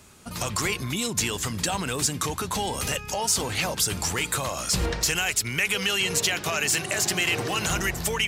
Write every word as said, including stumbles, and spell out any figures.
A great meal deal from Domino's and Coca-Cola that also helps a great cause. Tonight's Mega Millions jackpot is an estimated one hundred forty